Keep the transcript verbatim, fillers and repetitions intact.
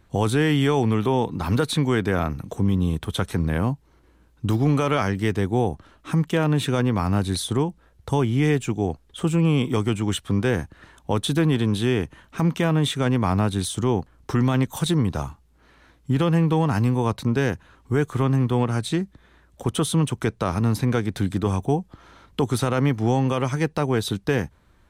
어제에 이어 오늘도 남자친구에 대한 고민이 도착했네요. 누군가를 알게 되고 함께하는 시간이 많아질수록 더 이해해주고 소중히 여겨주고 싶은데 어찌된 일인지 함께하는 시간이 많아질수록 불만이 커집니다. 이런 행동은 아닌 것 같은데 왜 그런 행동을 하지? 고쳤으면 좋겠다 하는 생각이 들기도 하고 또 그 사람이 무언가를 하겠다고 했을 때